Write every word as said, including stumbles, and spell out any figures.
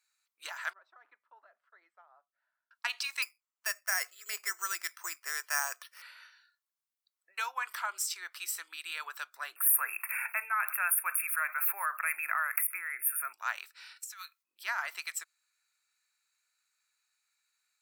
Yeah, I'm not sure I could pull that phrase off. I do think that, that you make a really good point there that no one comes to a piece of media with a blank slate, and not just what you've read before, but I mean our experiences in life. So, yeah, I think it's a